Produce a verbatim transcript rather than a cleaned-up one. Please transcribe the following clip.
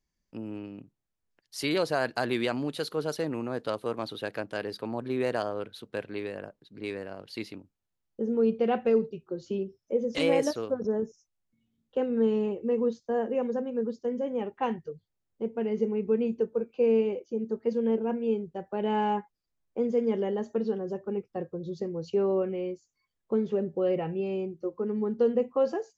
Mm, sí, o sea, alivia muchas cosas en uno de todas formas, o sea, cantar es como liberador, súper libera, liberadorcísimo. Es muy terapéutico, sí. Esa es una de las Eso, cosas que me, me gusta, digamos, a mí me gusta enseñar canto. Me parece muy bonito porque siento que es una herramienta para enseñarle a las personas a conectar con sus emociones, con su empoderamiento, con un montón de cosas